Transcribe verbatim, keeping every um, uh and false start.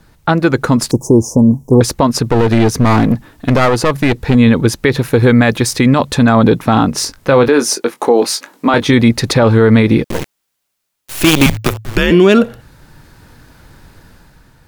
Under the Constitution, the responsibility is mine, and I was of the opinion it was better for Her Majesty not to know in advance, though it is, of course, my duty to tell her immediately. Philip Benwell